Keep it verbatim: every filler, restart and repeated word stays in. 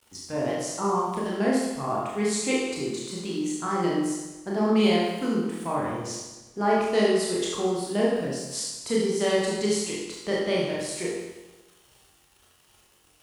Birds are, for the most part, restricted to these islands and are mere food forays, like those which cause locusts to desert a district that they have stripped.